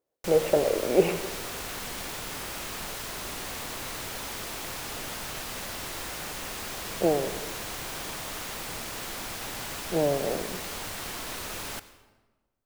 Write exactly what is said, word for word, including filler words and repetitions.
没什么鱼。嗯嗯。